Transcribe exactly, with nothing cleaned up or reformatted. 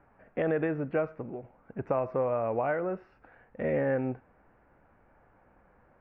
and it is adjustable. It's also uh, wireless, and